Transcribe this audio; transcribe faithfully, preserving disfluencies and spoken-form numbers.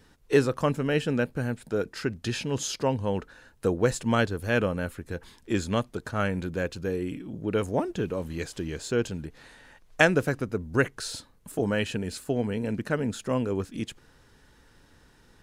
is a confirmation that perhaps the traditional stronghold the West might have had on Africa is not the kind that they would have wanted of yesteryear, certainly. And the fact that the BRICS formation is forming and becoming stronger with each